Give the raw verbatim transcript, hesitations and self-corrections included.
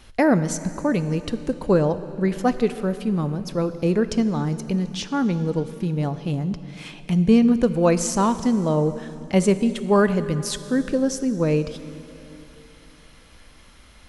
Aramis accordingly took the quill, reflected for a few moments, wrote eight or ten lines in a charming little female hand, and then with a voice soft and low, as if each word had been scrupulously weighed,